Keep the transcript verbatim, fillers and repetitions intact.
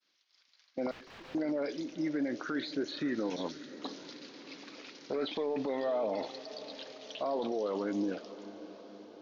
And I'm going to even increase this heat a little. So let's put a little bit of olive oil in there.